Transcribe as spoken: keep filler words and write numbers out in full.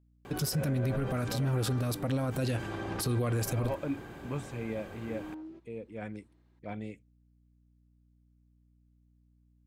Entrenamiento y prepara a tus mejores soldados para la batalla. Sus guardias te protegerán. بص هي هي يعني يعني